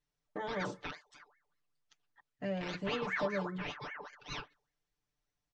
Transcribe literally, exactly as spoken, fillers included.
Hum, é, tem isso também.